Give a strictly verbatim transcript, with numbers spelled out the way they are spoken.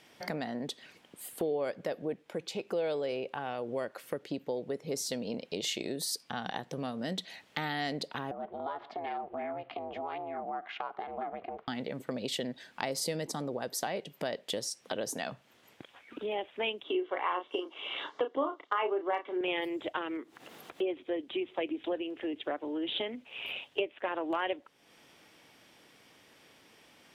recommend for that would particularly uh, work for people with histamine issues uh, at the moment. And I would love to know where we can join your workshop and where we can find information. I assume it's on the website, but just let us know. Yes, thank you for asking. The book I would recommend um, is the Juice Ladies Living Foods Revolution. It's got a lot of